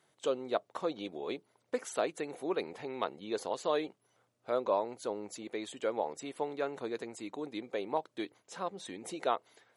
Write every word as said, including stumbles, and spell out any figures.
進入區議會，迫使政府聆聽民意嘅所需。香港眾志秘書長黃之鋒因佢嘅政治觀點被剝奪參選資格，